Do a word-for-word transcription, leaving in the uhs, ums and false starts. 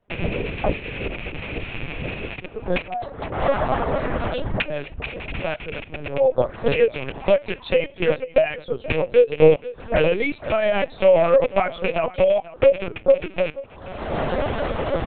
Reflective tape here at the back so it's more visible. And these kayaks are approximately how tall?